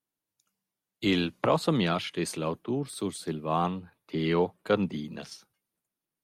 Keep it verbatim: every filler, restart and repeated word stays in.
Il prossem miast es l'autur Sursilvan Theo Candinas.